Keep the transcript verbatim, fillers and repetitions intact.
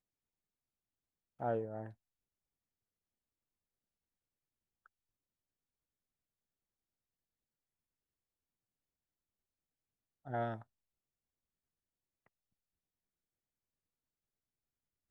ايوه ايوه. اه